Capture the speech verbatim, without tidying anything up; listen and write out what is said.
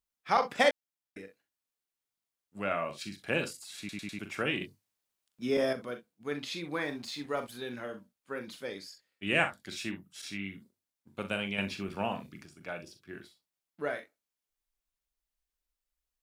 How petty is it? Well, she's pissed. She, she, she betrayed. Yeah, but when she wins, she rubs it in her friend's face. Yeah, because she, she... But then again, she was wrong because the guy disappears. Right.